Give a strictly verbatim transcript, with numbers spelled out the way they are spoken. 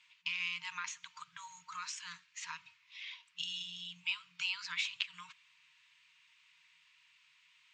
é, da massa do, do croissant, sabe? E, meu Deus, eu achei que eu não